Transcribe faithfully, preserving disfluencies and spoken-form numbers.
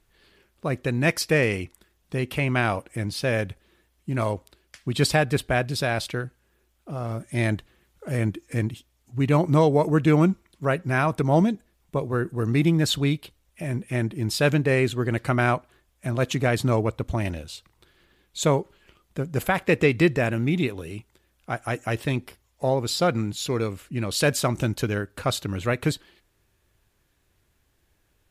Like the next day, they came out and said, you know, we just had this bad disaster, uh, and and and we don't know what we're doing right now at the moment, but we're we're meeting this week, and and in seven days we're going to come out and let you guys know what the plan is. So the the fact that they did that immediately, I, I, I think all of a sudden sort of, you know, said something to their customers, right? Because